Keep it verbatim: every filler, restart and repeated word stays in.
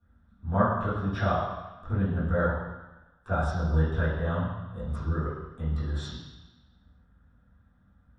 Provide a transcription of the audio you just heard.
Mark took the chop, put it in a barrel, fastened the lid tight down, and threw it into the sea.